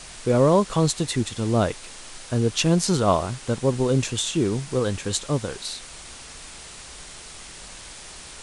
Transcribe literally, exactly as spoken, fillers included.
We are all constituted alike, and the chances are that what will interest you will interest others.